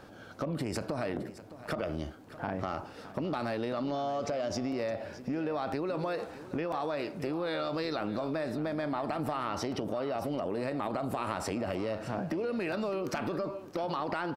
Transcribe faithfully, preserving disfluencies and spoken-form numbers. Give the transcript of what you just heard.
咁其實都係吸引嘅。係嚇，咁但係你諗咯，即係有時啲嘢，要你話屌你可唔可以？你話喂，屌你可唔可以能夠咩咩咩牡丹花下死做鬼啊風流？你喺牡丹花下死就係啫。屌都未諗到集咗多多牡丹，